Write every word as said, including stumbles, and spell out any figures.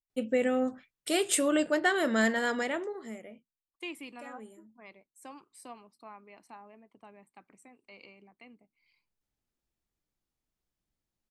Sí, pero qué chulo. Y cuéntame más, nada más eran mujeres Sí, sí, que nada más habían. mujeres. Som- somos todavía, o sea, obviamente todavía está presente, eh, eh, latente.